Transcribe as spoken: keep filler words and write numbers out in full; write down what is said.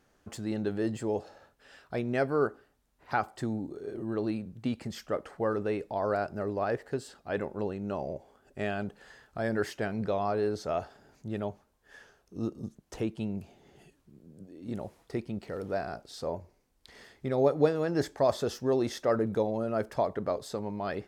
to the individual. I never have to really deconstruct where they are at in their life because I don't really know. And I understand God is, uh, you know, taking, you know, taking care of that. So, you know, when, when this process really started going, I've talked about some of my